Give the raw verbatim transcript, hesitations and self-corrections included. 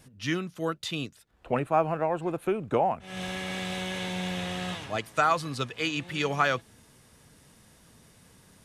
June fourteenth. twenty-five hundred dollars worth of food gone. Like thousands of A E P Ohio